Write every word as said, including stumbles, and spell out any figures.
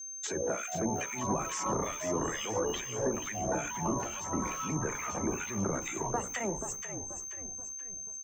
Z seis mil watts, Radio Reloj quince noventa, líder nacional en radio.